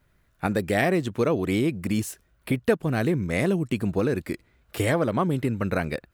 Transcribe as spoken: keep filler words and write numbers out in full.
அந்த கேரேஜ் பூரா ஒரே கிரீஸ், கிட்ட போனாலே மேல ஒட்டிக்கும் போல இருக்கு, கேவலமா மெயின்டைன் பண்றாங்க.